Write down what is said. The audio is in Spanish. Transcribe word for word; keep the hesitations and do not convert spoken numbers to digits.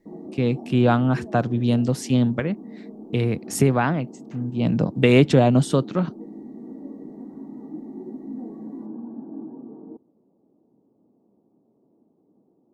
que, que iban a estar viviendo siempre, eh, se van extinguiendo. De hecho, ya nosotros